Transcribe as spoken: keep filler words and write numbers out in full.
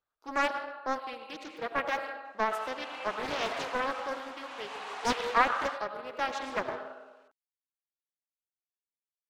कुमार व हिंदी चित्रपटात वास्तविक अभिनयाची ओळख करून देऊन एक आद्य अभिनेता असेल.